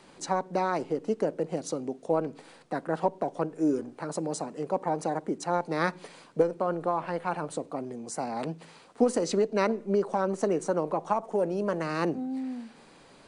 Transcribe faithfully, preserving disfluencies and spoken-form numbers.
ทราบได้เหตุที่เกิดเป็นเหตุส่วนบุคคลแต่กระทบต่อคนอื่นทางสโมสรเองก็พร้อมจะรับผิดชอบนะเบื้องต้นก็ให้ค่าทำศพก่อน หนึ่งแสน ผู้เสียชีวิตนั้นมีความสนิทสนมกับครอบครัวนี้มานาน